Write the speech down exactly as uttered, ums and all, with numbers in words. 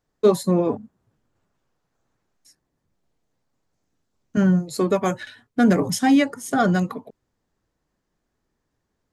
そうそう。うん、そう、だから、なんだろう、最悪さ、なんかこ